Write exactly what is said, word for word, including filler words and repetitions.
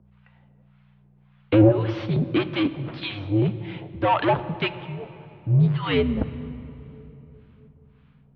Elle a aussi été utilisée dans l'architecture minoenne.